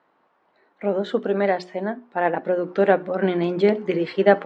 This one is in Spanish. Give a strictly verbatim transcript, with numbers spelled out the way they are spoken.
Rodó su primera escena para la productora Burning Angel dirigida por